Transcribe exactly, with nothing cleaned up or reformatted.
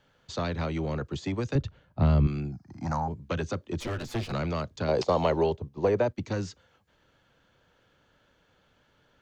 decide how you want to proceed with it. Um, you know, but it's up. It's your decision. I'm not. Uh, it's not my role to delay that because